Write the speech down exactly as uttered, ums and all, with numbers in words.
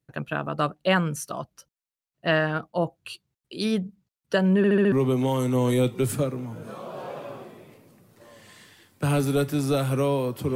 prövad av en stat. Eh, och i den nu... رو به ما عنایت بفرما. به حضرت زهرا